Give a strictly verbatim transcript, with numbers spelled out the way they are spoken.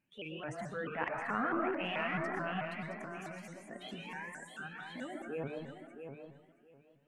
katie westerberg dot com and uh, check out the resources that she has. Um,